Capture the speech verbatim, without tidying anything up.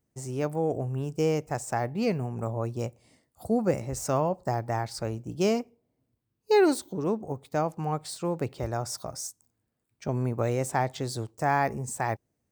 قضیه و امید تسری نمره‌های خوب حساب در درس‌های دیگه، یه روز غروب اکتاو ماکس رو به کلاس خواست. چون میبایست هرچه زودتر این سر